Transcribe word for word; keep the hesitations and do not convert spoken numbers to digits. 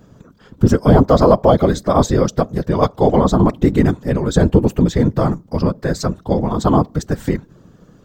Pysy ajan tasalla paikallisista asioista ja tilaa Kouvolan Sanomat diginä edulliseen tutustumishintaan osoitteessa kouvolansanat piste fi.